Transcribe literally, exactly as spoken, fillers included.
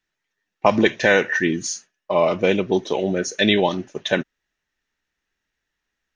Public territories are available to almost anyone for temporary.